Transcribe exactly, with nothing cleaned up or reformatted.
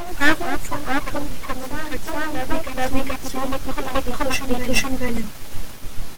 Kommunikation mit kosmischen Wellen.